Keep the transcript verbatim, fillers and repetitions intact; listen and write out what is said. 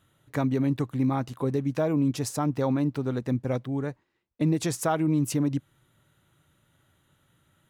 cambiamento climatico ed evitare un incessante aumento delle temperature, è necessario un insieme di